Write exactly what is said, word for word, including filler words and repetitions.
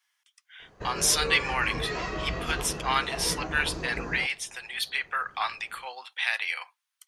On Sunday mornings, he puts on his slippers and reads the newspaper on the cold patio.